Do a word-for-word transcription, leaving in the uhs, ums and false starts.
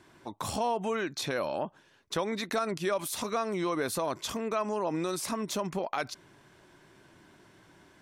컵을 채워 정직한 기업 서강유업에서 첨가물 없는 삼천포 아치